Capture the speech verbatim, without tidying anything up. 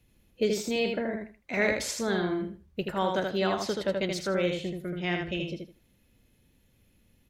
His neighbor, Eric Sloane, recalled that he also took inspiration from hand-painted